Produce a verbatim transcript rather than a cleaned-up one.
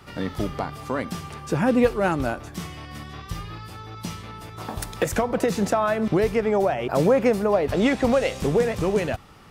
and he pulled back free. So how do you get around that? It's competition time. We're giving away, and we're giving away, and you can win it. The winner, the winner.